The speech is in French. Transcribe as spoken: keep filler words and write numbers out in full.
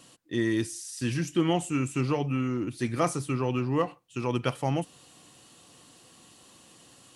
Et c'est justement ce, ce genre de, c'est grâce à ce genre de joueurs, ce genre de performance,